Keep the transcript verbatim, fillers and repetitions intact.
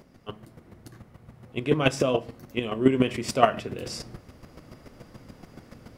and give myself, you know, a rudimentary start to this.